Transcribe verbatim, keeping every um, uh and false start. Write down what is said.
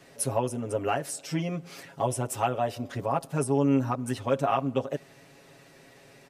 zu Hause in unserem Livestream. Außer zahlreichen Privatpersonen haben sich heute Abend noch